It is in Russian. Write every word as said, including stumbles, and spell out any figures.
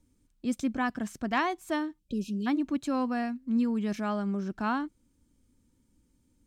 Если брак распадается, то жена непутевая, не удержала мужика.